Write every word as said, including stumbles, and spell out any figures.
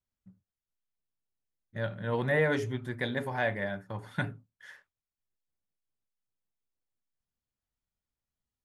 يعني الأغنية مش بتكلفه حاجة يعني ف...